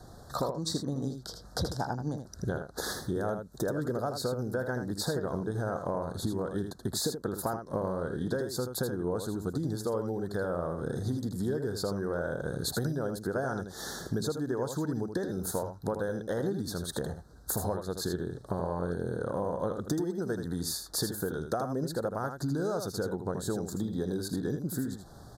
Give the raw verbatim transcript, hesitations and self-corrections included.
kroppen simpelthen ikke kan klare mere. Ja. ja, det er vel generelt sådan, hver gang vi taler om det her og hiver et eksempel frem, og i dag så taler vi jo også ud fra din historie, Monica, og hele dit virke, som jo er spændende og inspirerende, men så bliver det jo også hurtigt modellen for, hvordan alle ligesom skal forholde sig til det, og, og, og det er jo ikke nødvendigvis tilfældet. Der er mennesker, der bare glæder sig til at gå på pension, fordi de er nedslidt enten fysisk